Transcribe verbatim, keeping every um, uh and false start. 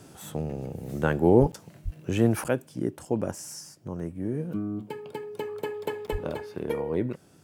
son dingo. J'ai une frette qui est trop basse dans l'aigu. Là, c'est horrible.